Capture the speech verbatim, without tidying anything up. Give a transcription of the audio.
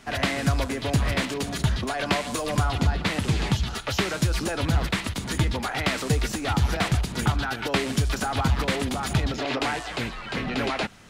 And I'ma give them handles, light them up, blow them out like candles. Or should I just let them out to give them a hand so they can see how I felt? I'm not gold just as I rock gold, rock cameras on the mic, and you know I got